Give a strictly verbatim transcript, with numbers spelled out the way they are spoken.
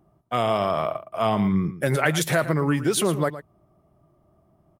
Uh, um, and I just happened to read this one. I was like,